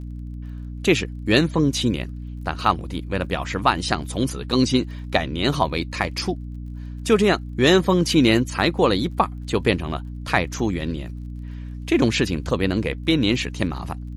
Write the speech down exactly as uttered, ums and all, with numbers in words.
这是元丰七年，但汉武帝为了表示万象从此更新，改年号为太初。就这样，元丰七年才过了一半，就变成了太初元年。这种事情特别能给编年史添麻烦，